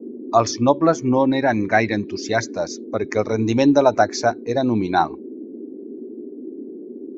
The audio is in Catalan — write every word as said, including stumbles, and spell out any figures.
Els nobles no n'eren gaire entusiastes perquè el rendiment de la taxa era nominal.